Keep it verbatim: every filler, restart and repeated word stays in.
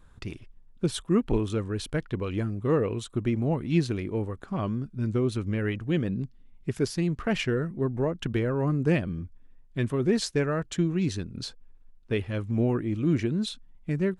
The scruples of respectable young girls could be more easily overcome than those of married women if the same pressure were brought to bear on them, and for this there are two reasons. They have more illusions, and their